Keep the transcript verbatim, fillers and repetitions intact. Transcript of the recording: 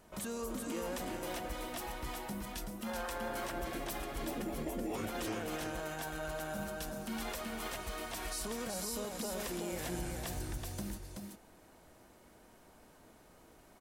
Too, yeah. Sudah todavía.